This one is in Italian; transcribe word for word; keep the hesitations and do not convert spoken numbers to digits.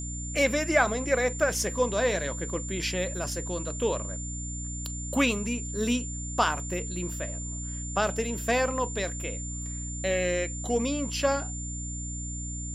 e vediamo in diretta il secondo aereo che colpisce la seconda torre. Quindi lì parte l'inferno. Parte l'inferno perché eh, comincia